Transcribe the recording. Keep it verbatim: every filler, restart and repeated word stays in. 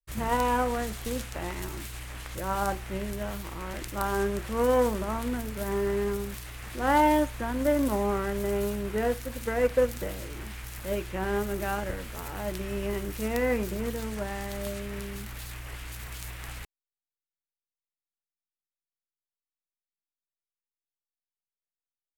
Power she found, shot through the heart, lying cold on the ground. Last Sunday morning, just at the break of day, they come and got her body and carried it away.